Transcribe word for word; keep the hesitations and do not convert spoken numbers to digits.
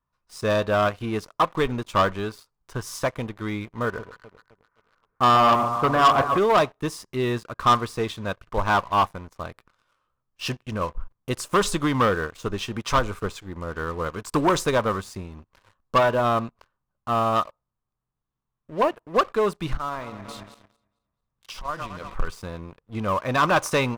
said uh, he is upgrading the charges to second-degree murder. Um, so now I feel like this is a conversation that people have often. It's like, should you know, it's first-degree murder, so they should be charged with first-degree murder or whatever. It's the worst thing I've ever seen. But um, uh, what what goes behind charging a person? You know, and I'm not saying